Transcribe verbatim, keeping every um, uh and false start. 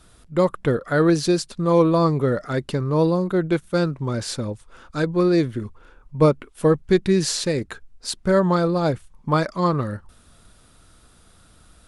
Doctor, I resist no longer. I can no longer defend myself. I believe you. But for pity's sake, spare my life, my honor.